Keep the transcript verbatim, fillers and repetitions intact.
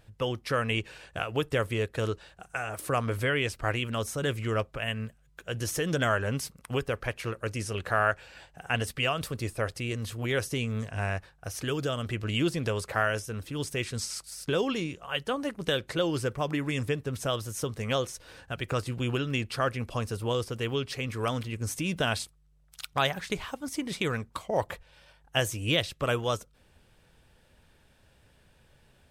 boat journey uh, with their vehicle uh, from a various part, even outside of Europe, and descend in Ireland with their petrol or diesel car, and it's beyond twenty thirty, and we are seeing uh, a slowdown on people using those cars, and fuel stations slowly, I don't think they'll close, they'll probably reinvent themselves as something else, uh, because we will need charging points as well, so they will change around, and you can see that. I actually haven't seen it here in Cork as yet, but I was